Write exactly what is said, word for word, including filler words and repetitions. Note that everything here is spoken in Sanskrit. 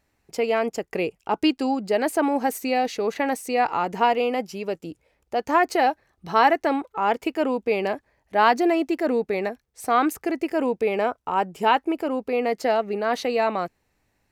चयाञ्चक्रे, अपि तु जनसमूहस्य शोषणस्य आधारेण जीवति, तथा च भारतम् आर्थिकरूपेण, राजनैतिकरूपेण, सांस्कृतिकरूपेण, आध्यात्मिकरूपेण च विनाशयामास।